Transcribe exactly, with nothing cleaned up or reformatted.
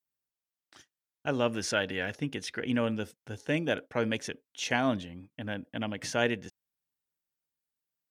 I love this idea. I think it's great. You know, and the the thing that probably makes it challenging, and then and I'm excited to